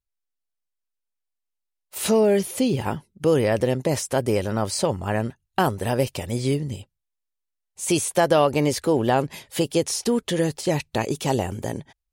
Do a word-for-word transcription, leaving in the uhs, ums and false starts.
För Thea började den bästa delen av sommaren andra veckan i juni. Sista dagen i skolan fick ett stort rött hjärta i kalendern